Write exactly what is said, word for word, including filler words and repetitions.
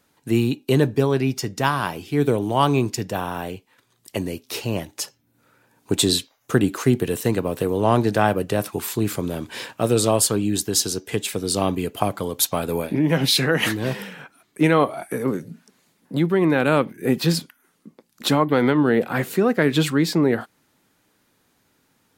the inability to die. Here they're longing to die, and they can't, which is pretty creepy to think about. They will long to die, but death will flee from them. Others also use this as a pitch for the zombie apocalypse, by the way. Yeah, sure. Yeah. You know, you bringing that up, it just jogged my memory. I feel like I just recently